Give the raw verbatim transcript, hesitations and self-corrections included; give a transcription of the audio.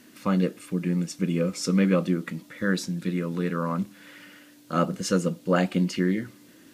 find it before doing this video, so maybe I'll do a comparison video later on. Uh, but this has a black interior.